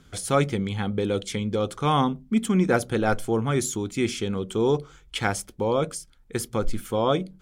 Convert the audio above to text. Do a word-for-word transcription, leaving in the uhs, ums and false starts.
سایت میهن بلاکچین دات کام میتونید از پلتفرم‌های صوتی شنوتو، کست باکس، اسپاتیفای